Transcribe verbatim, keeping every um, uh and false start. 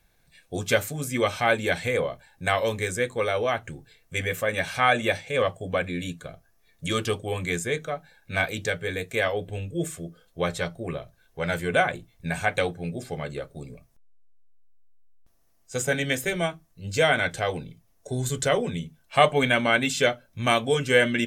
Uchafuzi wa hali ya hewa na ongezeko la watu vimefanya hali ya hewa kubadilika, joto kuongezeka, na itapelekea upungufu wa chakula wanavyodai na hata upungufu wa maji ya kunywa. Sasa nimesema njaa na tauni. Kuhusu tauni, hapo inamaanisha magonjwa ya mlipuko